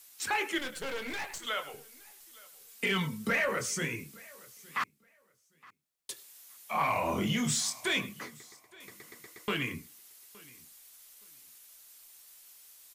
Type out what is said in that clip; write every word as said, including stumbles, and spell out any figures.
Taking it to the next level. Embarrassing. Oh, you stink.